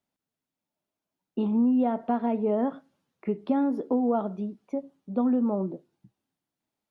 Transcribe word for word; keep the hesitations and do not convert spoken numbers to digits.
Il n'y a par ailleurs que quinze howardites dans le monde.